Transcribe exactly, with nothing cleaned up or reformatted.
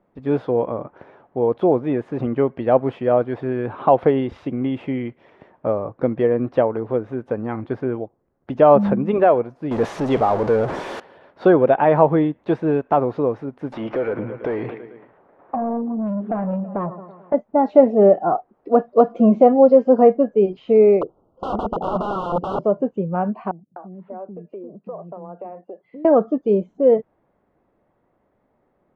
也就是说，呃，我做我自己的事情就比较不需要就是耗费心力去呃跟别人交流或者是怎样，就是我比较沉浸在我的自己的世界吧，我的，所以我的爱好会就是大多数都是自己一个人的，对。哦，明白明白，那那确实呃，我我挺羡慕，就是会自己去。说自己慢跑，然后自己做什么这样子。因为我自己是